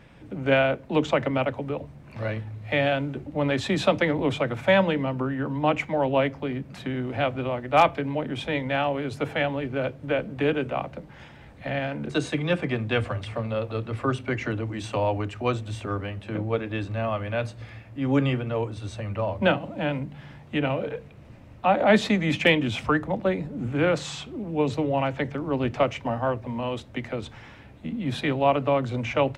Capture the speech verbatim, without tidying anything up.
that looks like a medical bill. Right. And when they see something that looks like a family member, you're much more likely to have the dog adopted. And what you're seeing now is the family that, that did adopt him. And it's a significant difference from the, the, the first picture that we saw, which was disturbing, to what it is now. I mean, that's, you wouldn't even know it was the same dog. No, and, you know, I, I see these changes frequently. This was the one I think that really touched my heart the most, because you see a lot of dogs in shelter